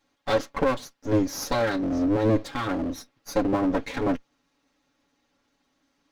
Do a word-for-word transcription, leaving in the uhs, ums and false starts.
"I've crossed these sands many times," said one of the camel